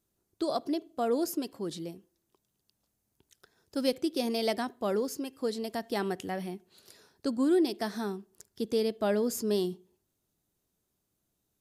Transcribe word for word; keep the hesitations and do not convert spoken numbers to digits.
तो अपने पड़ोस में खोज लें। तो व्यक्ति कहने लगा, पड़ोस में खोजने का क्या मतलब है? तो गुरु ने कहा कि तेरे पड़ोस में